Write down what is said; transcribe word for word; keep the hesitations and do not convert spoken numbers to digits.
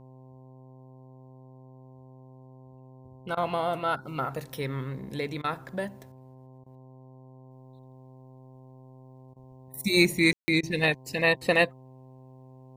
No, ma, ma- ma perché mm, Lady Macbeth? Sì, sì, sì, ce n'è, ce n'è, ce n'è.